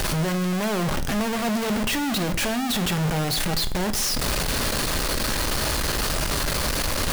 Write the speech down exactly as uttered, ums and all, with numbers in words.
Then you know, I never had the opportunity of trying to jump Bora's footsteps.